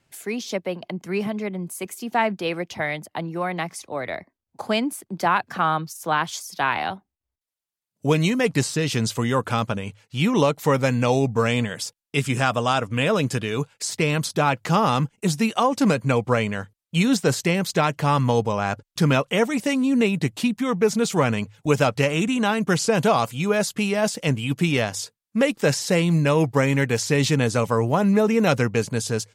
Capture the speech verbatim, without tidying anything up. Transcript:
free shipping, and three sixty-five day returns on your next order. Quince.com slash style. When you make decisions for your company, you look for the no-brainers. If you have a lot of mailing to do, Stamps dot com is the ultimate no-brainer. Use the Stamps dot com mobile app to mail everything you need to keep your business running with up to eighty-nine percent off U S P S and U P S. Make the same no-brainer decision as over one million other businesses